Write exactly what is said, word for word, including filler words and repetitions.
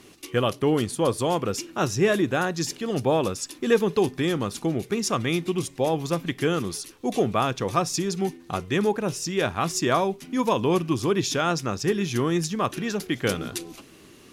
Relatou em suas obras as realidades quilombolas e levantou temas como o pensamento dos povos africanos, o combate ao racismo, a democracia racial e o valor dos orixás nas religiões de matriz africana.